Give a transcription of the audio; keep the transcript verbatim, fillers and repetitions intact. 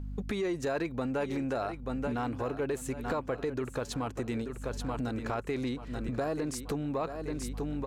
U P I ಜಾರಿಗೆ ಬಂದಾಗ್ಲಿಂದ ನಾನು ಹೊರಗಡೆ ಸಿಕ್ಕಾಪಟ್ಟೆ ದುಡ್ಡು ಖರ್ಚು ಮಾಡ್ತಿದ್ದೀನಿ. ದುಡ್ಡು ಖರ್ಚು ಮಾಡಿ ನನ್ನ ಖಾತೆಯಲ್ಲಿ ಬ್ಯಾಲೆನ್ಸ್ ತುಂಬಾ ತುಂಬಾ